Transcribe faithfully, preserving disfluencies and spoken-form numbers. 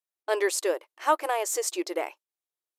Understood. How can I assist you today?